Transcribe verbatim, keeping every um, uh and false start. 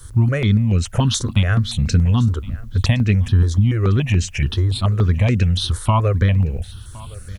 Romain was constantly absent in London, attending to his new religious duties under the guidance of Father Benwolf.